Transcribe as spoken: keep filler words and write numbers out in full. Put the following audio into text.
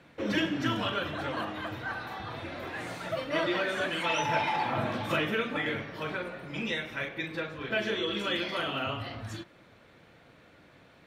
真正划转，你知道吗？你完全明白了，反应非常快。那个好像明年还跟江苏，但是有另外一个状元来了。